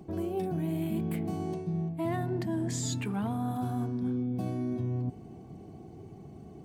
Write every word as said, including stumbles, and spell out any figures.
lyric and a strum.